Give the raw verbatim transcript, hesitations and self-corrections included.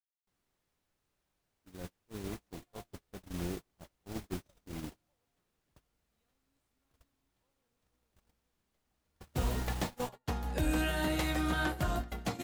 Il a créé son propre cabinet à Aubespine.